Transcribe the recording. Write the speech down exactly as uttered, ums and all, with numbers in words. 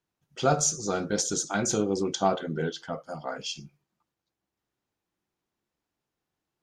Platz sein bestes Einzelresultat im Weltcup erreichen.